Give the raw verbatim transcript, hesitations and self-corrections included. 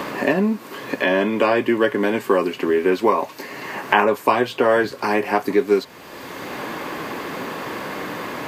and and I do recommend it for others to read it as well. Out of five stars, I'd have to give this